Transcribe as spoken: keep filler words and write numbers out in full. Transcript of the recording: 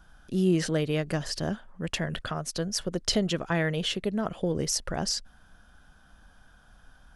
"Ease, Lady Augusta," returned Constance, with a tinge of irony she could not wholly suppress.